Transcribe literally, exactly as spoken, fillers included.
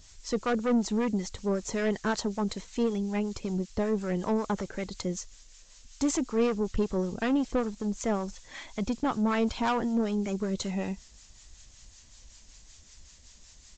Sir Godwin's rudeness towards her and utter want of feeling ranked him with Dover and all other creditors. Disagreeable people who only thought of themselves and did not mind how annoying they were to her.